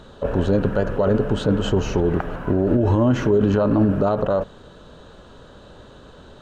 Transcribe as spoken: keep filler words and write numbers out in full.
Aposenta, perde quarenta por cento do seu soldo. O, o rancho ele já não dá para